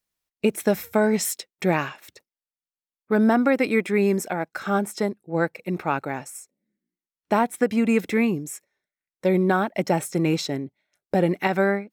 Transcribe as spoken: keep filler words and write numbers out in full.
It's the first draft. Remember that your dreams are a constant work in progress. That's the beauty of dreams. They're not a destination, but an ever